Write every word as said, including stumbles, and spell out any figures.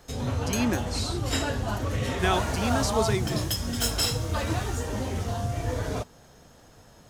Demas. Now, Demas was a...